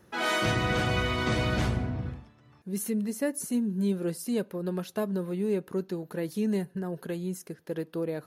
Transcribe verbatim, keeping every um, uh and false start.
вісімдесят сім днів Росія повномасштабно воює проти України на українських територіях.